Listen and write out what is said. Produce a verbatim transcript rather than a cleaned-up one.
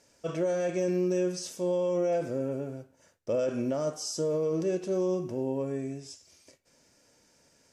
A dragon lives forever, but not so little boys.